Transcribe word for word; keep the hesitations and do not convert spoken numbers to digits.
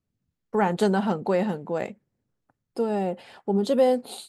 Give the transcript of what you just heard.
不然真的很贵很贵。对，我们这边